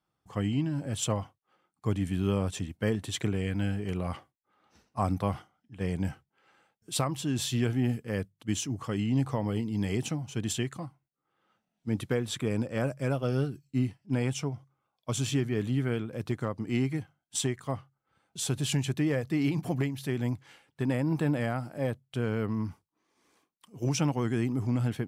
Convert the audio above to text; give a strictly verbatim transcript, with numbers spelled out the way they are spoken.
Ukraine, at så går de videre til de baltiske lande eller andre lande. Samtidig siger vi, at hvis Ukraine kommer ind i NATO, så er de sikre. Men de baltiske lande er allerede i NATO, og så siger vi alligevel, at det gør dem ikke sikre. Så det synes jeg, det er, det er en problemstilling. Den anden, den er, at øh, russerne rykkede ind med et hundrede og halvfems